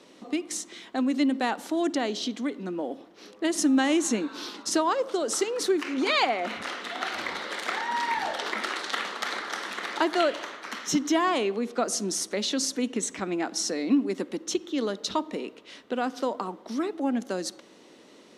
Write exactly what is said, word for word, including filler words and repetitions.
topics, and within about four days she'd written them all. That's amazing. So I thought, things we've, yeah. I thought, today we've got some special speakers coming up soon with a particular topic, but I thought I'll grab one of those